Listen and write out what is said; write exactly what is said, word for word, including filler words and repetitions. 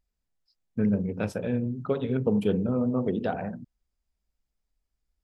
Nên là người ta sẽ có những cái công trình nó nó vĩ đại.